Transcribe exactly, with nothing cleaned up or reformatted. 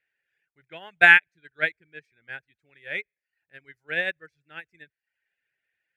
We've gone back to the Great Commission in Matthew twenty-eight, and we've read verses nineteen and